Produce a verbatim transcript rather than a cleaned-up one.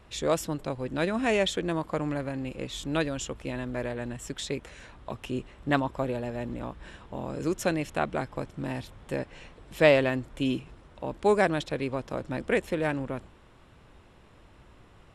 És ő azt mondta, hogy nagyon helyes, hogy nem akarom levenni, és nagyon sok ilyen emberre lenne szükség, aki nem akarja levenni a, az utcanévtáblákat, mert feljelenti a polgármesteri hivatalt, meg Brétfél Ján urat,